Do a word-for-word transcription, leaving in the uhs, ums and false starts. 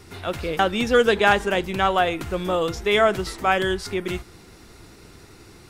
Okay, now these are the guys that I do not like the most. They are the spiders, Skibidi